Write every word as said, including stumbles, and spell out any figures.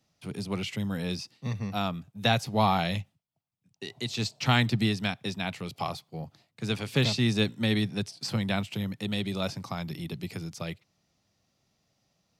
is what a streamer is. Mm-hmm. Um, that's why it's just trying to be as ma- as natural as possible. Because if a fish yeah. sees it, maybe that's swimming downstream, it may be less inclined to eat it because it's like,